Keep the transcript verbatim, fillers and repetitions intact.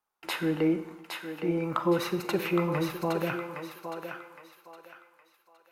to relate, to being closest to feeling his father.